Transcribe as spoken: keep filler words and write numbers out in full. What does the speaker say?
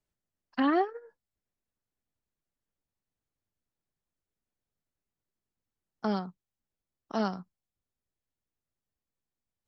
啊，嗯嗯